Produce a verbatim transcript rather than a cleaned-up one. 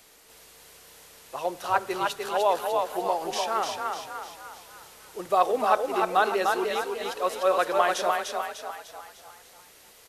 Warum tragt ihr nicht Trauer vor, Kummer und Scham? Und warum habt ihr den Mann, der so lebt, nicht aus eurer Gemeinschaft?